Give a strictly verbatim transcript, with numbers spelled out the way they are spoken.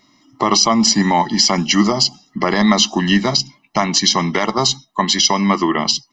Per Sant Simó i Sant Judes, verema escollides, tant si són verdes com si són madures.